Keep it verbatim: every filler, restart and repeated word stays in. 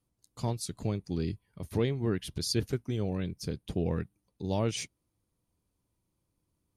Consequently, a framework specifically oriented toward large